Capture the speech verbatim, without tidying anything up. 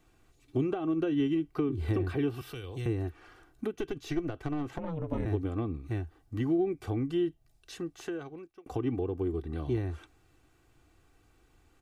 온다 안 온다 얘기 그 좀 예. 갈렸었어요. 예. 예. 근데 어쨌든 지금 나타나는 상황으로만 예. 보면은 예. 미국은 경기 침체하고는 좀 거리 멀어 보이거든요. 예.